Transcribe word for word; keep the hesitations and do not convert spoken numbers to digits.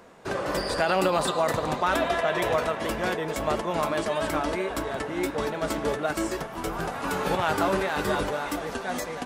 Sekarang udah masuk quarter empat, tadi quarter tiga Denny Sumargo nggak main sama sekali, jadi poinnya masih dua belas. Gue nggak tahu nih, agak-agak riskan sih.